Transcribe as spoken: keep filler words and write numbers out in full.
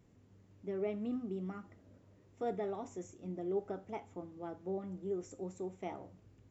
the renminbi marked further losses in the local platform while bond yields also fell